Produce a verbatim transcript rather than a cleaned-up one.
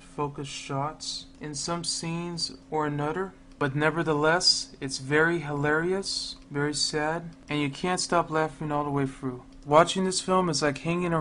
focus shots in some scenes or another, but nevertheless it's very hilarious, very sad, and you can't stop laughing all the way through. Watching this film is like hanging around